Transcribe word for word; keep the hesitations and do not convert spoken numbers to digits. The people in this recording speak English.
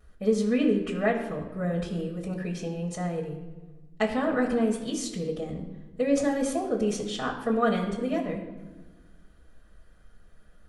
"It is really dreadful," groaned he, with increasing anxiety. "I cannot recognize East Street again. There is not a single decent shop from one end to the other."